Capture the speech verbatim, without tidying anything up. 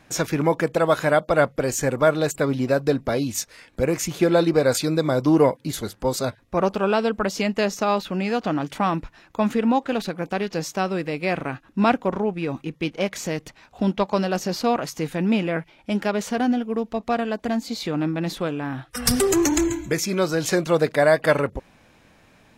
Afirmó que trabajará para preservar la estabilidad del país, pero exigió la liberación de Maduro y su esposa. Por otro lado, el presidente de Estados Unidos, Donald Trump, confirmó que los secretarios de Estado y de Guerra, Marco Rubio y Pete Hegseth, junto con el asesor Stephen Miller, encabezarán el grupo para la transición en Venezuela. Vecinos del centro de Caracas reportaron